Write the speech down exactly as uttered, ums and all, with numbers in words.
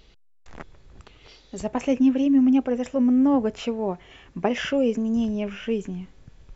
за последнее время у меня произошло много чего большое изменение в жизни